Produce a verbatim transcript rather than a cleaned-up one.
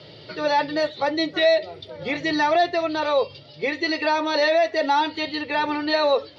వెంటనే స్పందించి గిరిజనులు ఎవరైతే ఉన్నారో గిరిజన గ్రామాలు ఏవైతే నాన్ గిరిజన గ్రామాలు ఉన్నాయో